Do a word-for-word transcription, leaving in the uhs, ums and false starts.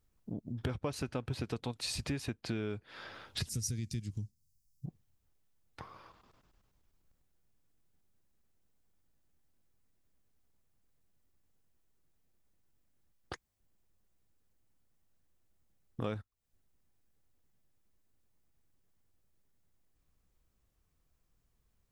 On on perd pas cette, un peu cette authenticité, cette, euh, Cette sincérité, du coup. ouais.